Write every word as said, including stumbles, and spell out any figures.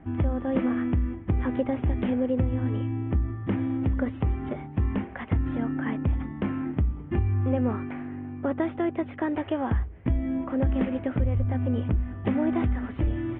ちょうど今吐き出した煙のように少しずつ形を変えて、でも私といた時間だけはこの煙と触れるたびに思い出してほしい。